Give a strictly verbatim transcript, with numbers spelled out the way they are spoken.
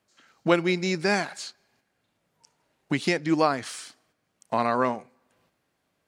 when we need that. We can't do life on our own.